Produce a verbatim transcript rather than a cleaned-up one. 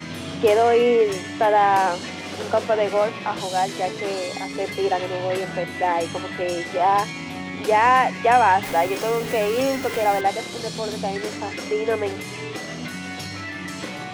Quiero ir para un campo de golf a jugar, ya que hace pila que no voy a empezar y como que ya, ya, ya basta. Yo tengo que ir porque la verdad que es un deporte que a mí me fascina, me